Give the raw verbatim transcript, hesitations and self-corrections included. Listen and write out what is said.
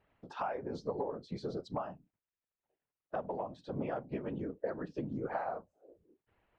The tithe is the Lord's. He says, it's mine. That belongs to me. I've given you everything you have.